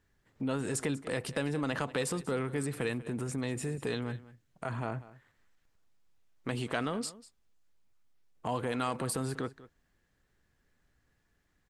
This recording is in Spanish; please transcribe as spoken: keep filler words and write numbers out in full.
No, es que el- aquí también se maneja pesos, pero creo que es diferente. Entonces me dices si te el ma- Ajá. ¿Mexicanos? Ok, no, pues entonces creo.